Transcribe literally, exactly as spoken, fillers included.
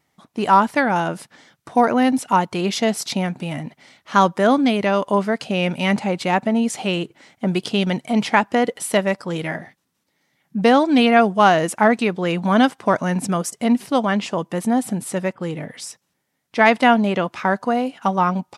the author of Portland's Audacious Champion, How Bill Nato Overcame Anti-Japanese Hate and Became an Intrepid Civic Leader. Bill Nato was arguably one of Portland's most influential business and civic leaders. Drive down Nato Parkway along